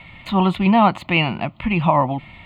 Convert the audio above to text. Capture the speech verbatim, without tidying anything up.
So, well, as we know, it's been a pretty horrible